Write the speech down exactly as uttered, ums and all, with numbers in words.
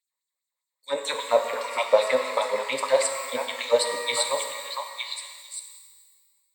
Cuenta con la participación de protagonistas invitados del mismo